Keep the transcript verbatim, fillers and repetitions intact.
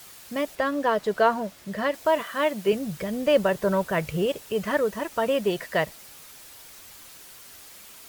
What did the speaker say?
मैं तंग आ चुका हूँ घर पर हर दिन गंदे बर्तनों का ढेर इधर उधर पड़े देखकर।